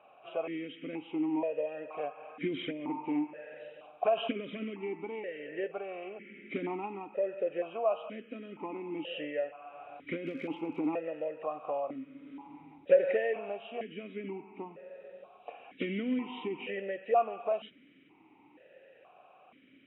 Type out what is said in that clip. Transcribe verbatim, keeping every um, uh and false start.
sarei espresso in un modo anche più forte. Questi lo sono gli ebrei, gli ebrei che non hanno accolto Gesù aspettano ancora il Messia. Credo che aspetteranno molto ancora, perché il Messia è già venuto. E noi, se ci mettiamo in questo